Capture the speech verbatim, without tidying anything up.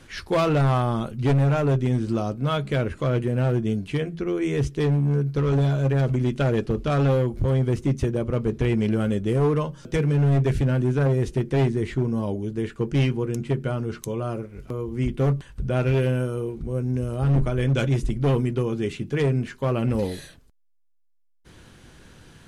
Școala generală din Zlatna, chiar școala generală din centru, este într-o reabilitare totală, cu o investiție de aproape trei milioane de euro. Termenul de finalizare este treizeci și unu august, deci copiii vor începe anul școlar viitor, dar în anul calendaristic două mii douăzeci și trei în școala nouă.